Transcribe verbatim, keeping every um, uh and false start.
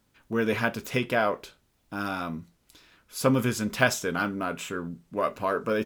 where they had to take out um, some of his intestine. I'm not sure what part, but they